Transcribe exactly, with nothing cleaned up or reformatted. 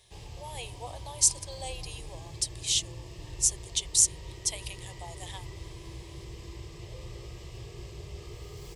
"Why, what a nice little lady you are, to be sure," said the gypsy, taking her by the hand.